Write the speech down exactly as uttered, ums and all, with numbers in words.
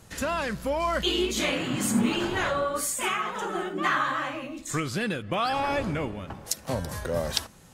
Time for E J's Milo Saturday Night. Presented by no one. Oh my gosh.